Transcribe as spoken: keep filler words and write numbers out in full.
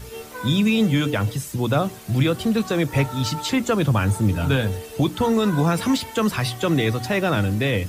이 위인 뉴욕 양키스보다 무려 팀 득점이 백이십칠 점이 더 많습니다. 네. 보통은 뭐 한 삼십 점, 사십 점 내에서 차이가 나는데